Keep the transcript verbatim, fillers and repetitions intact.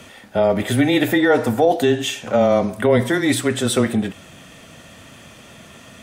uh, because we need to figure out the voltage um, going through these switches so we can